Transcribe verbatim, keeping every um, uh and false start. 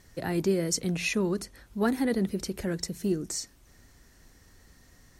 ideas in short, one hundred fifty character fields.